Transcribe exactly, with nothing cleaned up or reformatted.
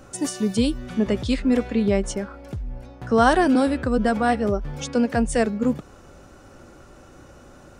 людей на таких мероприятиях. Клара Новикова добавила, что на концерт группы